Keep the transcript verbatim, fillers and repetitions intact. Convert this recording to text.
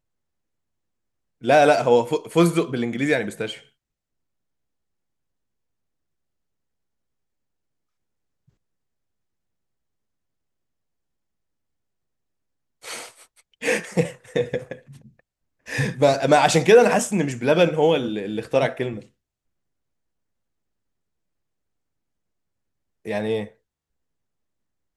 لا لا، هو ف- فستق بالانجليزي يعني بيستاشيو. ما ما عشان كده انا حاسس ان مش بلبن هو اللي اللي اخترع الكلمه. يعني ايه؟